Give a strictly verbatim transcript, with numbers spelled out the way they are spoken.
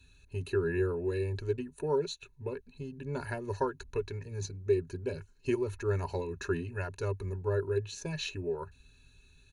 He carried her away into the deep forest, but he did not have the heart to put an innocent babe to death. He left her in a hollow tree, wrapped up in the bright red sash she wore.